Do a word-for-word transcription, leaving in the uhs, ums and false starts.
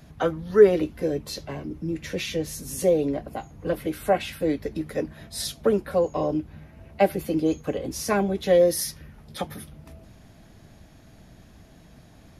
a really good um, nutritious zing, that lovely fresh food that you can sprinkle on everything you eat. Put it in sandwiches, top of